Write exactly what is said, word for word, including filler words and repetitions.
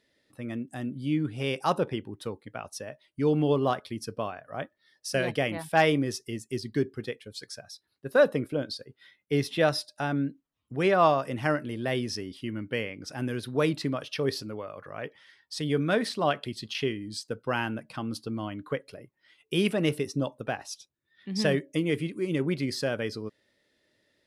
thing and, and you hear other people talking about it, you're more likely to buy it, right? So yeah, again, yeah. fame is, is is a good predictor of success. The third thing, fluency, is just um, we are inherently lazy human beings and there's way too much choice in the world, right? So you're most likely to choose the brand that comes to mind quickly, even if it's not the best. Mm-hmm. So, you know, if you, you know, we do surveys all the